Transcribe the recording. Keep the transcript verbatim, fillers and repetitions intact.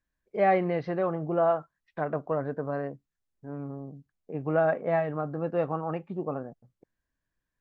AI নিয়ে এসে অনেকগুলা স্টার্ট আপ করা যেতে পারে। উম এগুলা এআই এর মাধ্যমে তো এখন অনেক কিছু করা যায়।